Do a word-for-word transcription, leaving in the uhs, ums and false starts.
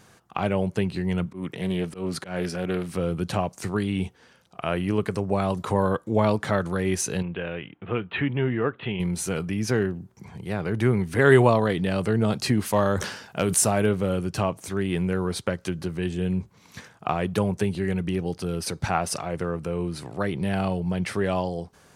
I don't think you're going to boot any of those guys out of uh, the top three. Uh, you look at the wild card, wild card race and uh, the two New York teams. Uh, these are, yeah, they're doing very well right now. They're not too far outside of uh, the top three in their respective division. I don't think you're going to be able to surpass either of those right now. Montreal